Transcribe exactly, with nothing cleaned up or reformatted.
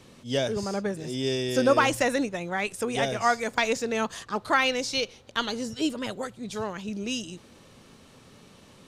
Yes. We're gonna mind our business. Yeah. So nobody says anything, right? So we yes. can argue and fight this and now. I'm crying and shit. I'm like, just leave. I'm at work. You drawing. He leave.